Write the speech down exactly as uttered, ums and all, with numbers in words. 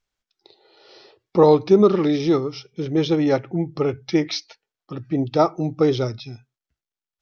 Però el tema religiós és més aviat un pretext per pintar un paisatge.